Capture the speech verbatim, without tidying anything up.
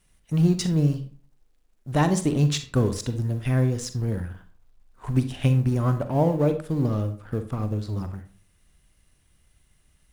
And he to me, that is the ancient ghost of the Nepharious Myrrha, who became beyond all rightful love her father's lover.